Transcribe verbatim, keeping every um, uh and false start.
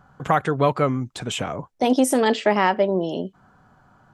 Proctor, welcome to the show. Thank you so much for having me.